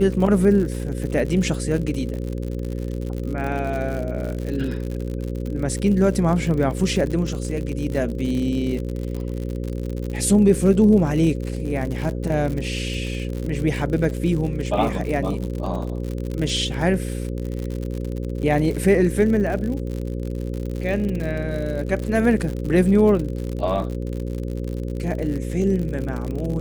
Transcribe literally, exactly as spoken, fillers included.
مارفل في تقديم شخصيات جديده. ما الماسكين دلوقتي ما عارفش ما بيعرفوش يقدموا شخصيات جديده، بيحسهم بيفرضوهم عليك، يعني حتى مش مش بيحببك فيهم، مش بيح... يعني مش عارف. يعني في الفيلم اللي قبله كان كابتن امريكا بريف نيو وورلد، اه الفيلم معمول